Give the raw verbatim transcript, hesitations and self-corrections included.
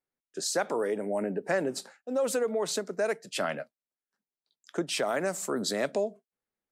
to separate and want independence, and those that are more sympathetic to China. Could China, for example,